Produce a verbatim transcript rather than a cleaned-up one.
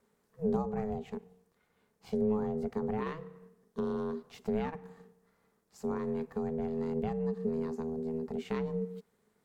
Добрый вечер. седьмое декабря, э, четверг. С вами «Колыбельная бедных». Меня зовут Дима Трещанин.